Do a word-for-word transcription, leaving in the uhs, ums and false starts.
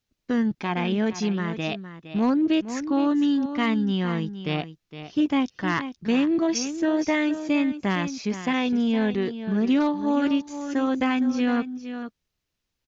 分からよじまで、紋別公民館において、日高弁護士相談センター主催による無料法律相談所